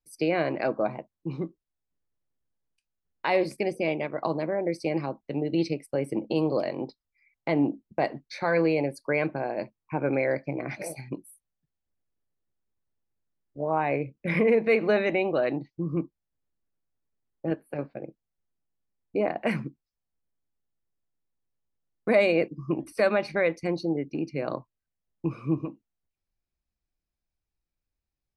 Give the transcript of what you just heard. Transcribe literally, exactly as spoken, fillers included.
understand. Oh, go ahead. I was just going to say, I never, I'll never understand how the movie takes place in England, and but Charlie and his grandpa have American accents. Why? If they live in England. That's so funny. Yeah. Right. So much for attention to detail.